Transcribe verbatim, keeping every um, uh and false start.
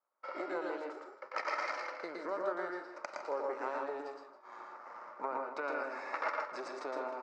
either lift in front of it or behind it, but uh, just uh,